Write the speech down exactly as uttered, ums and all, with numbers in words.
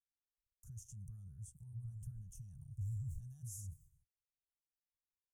Christian Brothers, or when right. I turn a channel. Yeah. And that's... Mm-hmm.